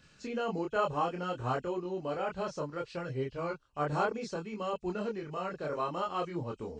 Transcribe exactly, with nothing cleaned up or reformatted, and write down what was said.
વારાણસીના મોટાભાગના ઘાટોનું મરાઠા સંરક્ષણ હેઠળ અઢારમી સદીમાં પુનઃનિર્માણ કરવામાં આવ્યું હતું.